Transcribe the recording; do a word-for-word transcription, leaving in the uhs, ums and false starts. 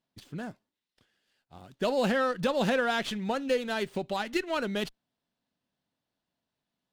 for now. Uh, double hair, double header action Monday Night Football. I did want to mention